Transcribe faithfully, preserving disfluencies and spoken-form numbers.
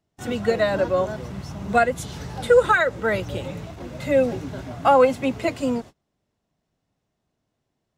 To be good edible, but it's too heartbreaking to always be picking